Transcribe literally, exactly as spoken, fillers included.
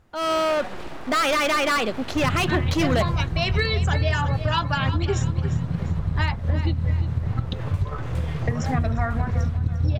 เออได้ได้ได้ได้เดี๋ยวกูเคลียร์ให้ทุกคิวเลย My favorites are they are brown but I miss Alright let's do This is one of the hard ones Yeah